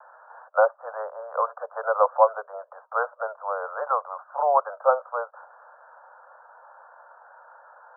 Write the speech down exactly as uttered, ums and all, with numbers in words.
Last year, the Auditor General found that the disbursements were riddled with fraud and transfers.